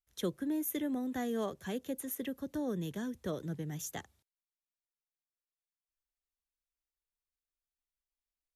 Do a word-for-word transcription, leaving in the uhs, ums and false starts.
直面する問題を解決することを願うと述べました。